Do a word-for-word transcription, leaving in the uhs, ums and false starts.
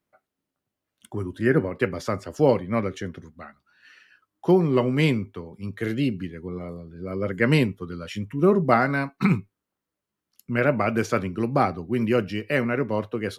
come tutti gli aeroporti, abbastanza fuori, no, dal centro urbano. Con l'aumento incredibile, con la, l'allargamento della cintura urbana, Mehrabad è stato inglobato, quindi oggi è un aeroporto che